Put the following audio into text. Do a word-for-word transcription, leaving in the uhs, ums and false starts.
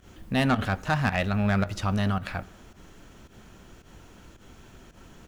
แน่นอนครับถ้าหายโรงแรมรับผิดชอบแน่นอนครับ